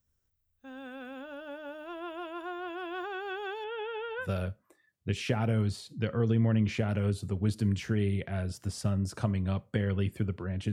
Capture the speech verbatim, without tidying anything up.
The the shadows, the early morning shadows of the wisdom tree as the sun's coming up barely through the branches